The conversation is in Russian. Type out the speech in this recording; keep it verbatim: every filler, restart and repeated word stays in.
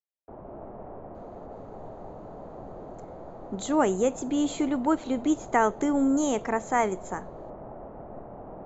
джой я тебе еще любовь любить стал ты умнее красавица